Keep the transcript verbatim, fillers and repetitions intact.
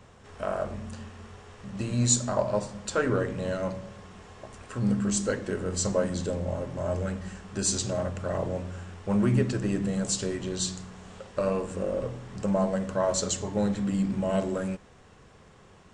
Um, these, I'll, I'll tell you right now, from the perspective of somebody who's done a lot of modeling, this is not a problem. When we get to the advanced stages of uh, the modeling process, we're going to be modeling